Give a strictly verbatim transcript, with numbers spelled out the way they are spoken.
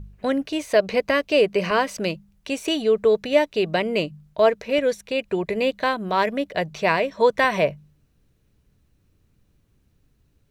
उनकी सभ्यता के इतिहास में, किसी यूटोपिया के बनने, और फिर उसके टूटने का मार्मिक अध्याय होता है।